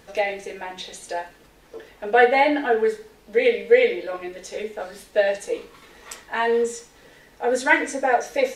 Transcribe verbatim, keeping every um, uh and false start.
games in Manchester. And by then I was really, really long in the tooth. I was thirty. And I was ranked about fifth